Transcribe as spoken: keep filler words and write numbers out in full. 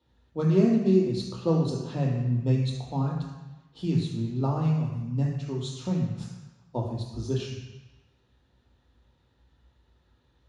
When the enemy is close at hand and remains quiet, he is relying on the natural strength of his position.